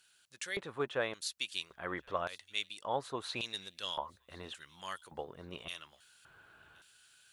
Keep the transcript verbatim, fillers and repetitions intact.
The trait of which I am speaking, I replied, may be also seen in the dog, and is remarkable in the animal.